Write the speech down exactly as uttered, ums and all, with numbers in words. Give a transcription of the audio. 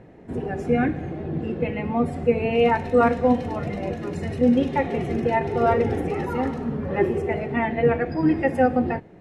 investigación y tenemos que actuar conforme el proceso indica, que es enviar toda la investigación a la Fiscalía General de la República. Se va a contar